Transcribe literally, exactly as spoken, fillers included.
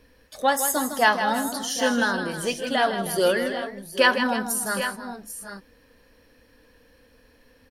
trois cent quarante chemin des Éclaouzols, quarante-cinq